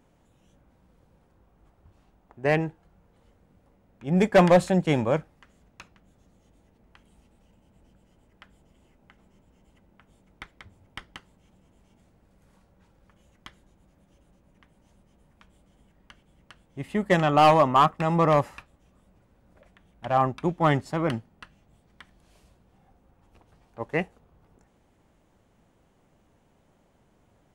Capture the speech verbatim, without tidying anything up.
Then in the combustion chamber, if you can allow a Mach number of around two point seven, okay,